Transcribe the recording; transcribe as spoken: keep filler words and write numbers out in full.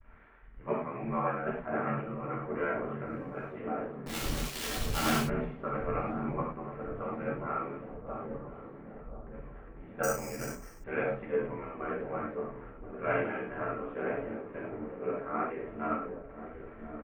이번 방문가와는 사랑하는 것을 고려할 것이라는 것 같지 않습니다. 하나님은 직접에서는 아무것도 없어서 사랑을 줬다. 이시다 동리는 젤렌스키의 동맹과의 통화에서 우크라이나를 대한 러시아의 계속되는 공격을 강하게 비난하고